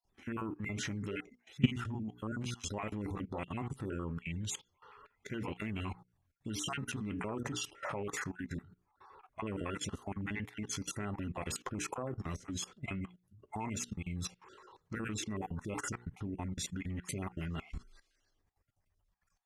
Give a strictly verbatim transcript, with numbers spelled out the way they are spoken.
here mentioned that he who earns his livelihood by unfair means, Kevalena, is sent to the darkest hellish region. Otherwise, if one maintains his family by prescribed methods and honest means, there is no objection to one's being a family man.